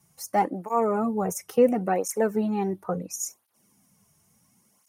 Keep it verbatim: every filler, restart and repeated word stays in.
that Boro was killed by Slovenian police.